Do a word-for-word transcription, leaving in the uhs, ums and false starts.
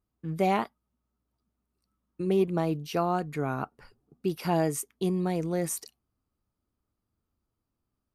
That made my jaw drop because in my list